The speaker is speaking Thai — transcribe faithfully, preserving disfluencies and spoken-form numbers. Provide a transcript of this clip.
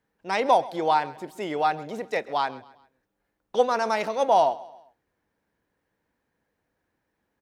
ไหนบอกกี่วันสิบสี่วันถึงยี่สิบเจ็ดวันกรมอนามัยเขาก็บอก